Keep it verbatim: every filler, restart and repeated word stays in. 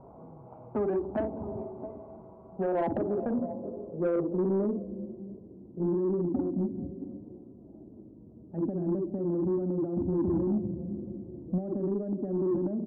to respect your opposition, your teammates, is really important. I can understand everyone is out here to win. Not everyone can be winner.